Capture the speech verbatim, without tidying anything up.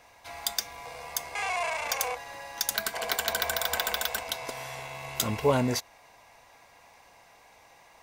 I'm playing this